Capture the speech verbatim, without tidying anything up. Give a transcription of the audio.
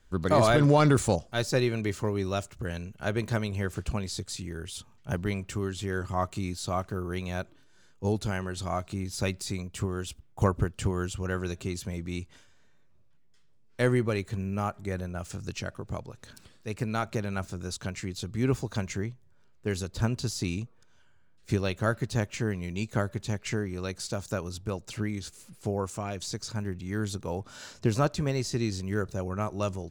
Everybody, oh, it's been I, wonderful. I said even before we left, Bryn, I've been coming here for twenty-six years. I bring tours here, hockey, soccer, ringette, old-timers hockey, sightseeing tours, corporate tours, whatever the case may be. Everybody cannot get enough of the Czech Republic. They cannot get enough of this country. It's a beautiful country. There's a ton to see. If you like architecture and unique architecture, you like stuff that was built three, four, five, six hundred years ago. There's not too many cities in Europe that were not leveled